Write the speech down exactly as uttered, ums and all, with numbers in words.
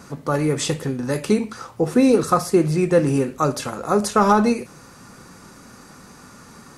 بطارية بشكل ذكي. وفي الخاصية الجديدة اللي هي الالترا. الالترا هذه